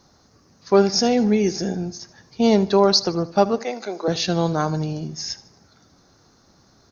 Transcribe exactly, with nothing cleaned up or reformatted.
For the same reasons, he endorsed the Republican congressional nominees.